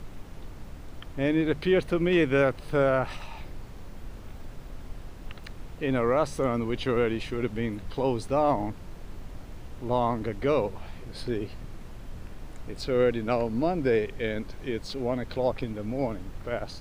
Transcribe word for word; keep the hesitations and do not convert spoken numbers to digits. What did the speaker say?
And it appeared to me that uh, in a restaurant which already should have been closed down long ago, you see, it's already now Monday and it's one o'clock in the morning, past